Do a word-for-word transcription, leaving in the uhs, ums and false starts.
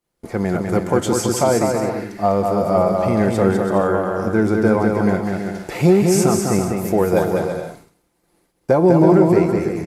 Coming up, the Portrait Society of uh, Painters are, are, there's a deadline coming up. Paint something for that. That will motivate you.